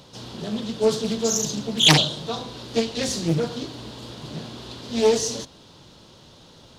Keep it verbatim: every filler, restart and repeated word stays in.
Lembra depois que o livro havia sido publicado. Então, tem esse livro aqui, né? E esse